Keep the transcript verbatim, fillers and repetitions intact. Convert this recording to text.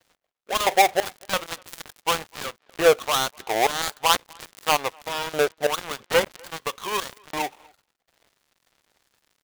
one oh four point seven Springfield Deer Classical Rock. Mike on the phone this morning with Jake Bakura, who